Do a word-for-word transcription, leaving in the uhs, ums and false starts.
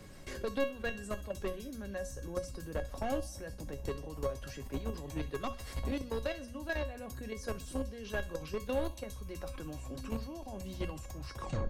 De nouvelles intempéries menacent l'ouest de la France. La tempête Pedro doit toucher le pays aujourd'hui et demain. Une mauvaise nouvelle alors que les sols sont déjà gorgés d'eau. Quatre départements sont toujours en vigilance rouge cran.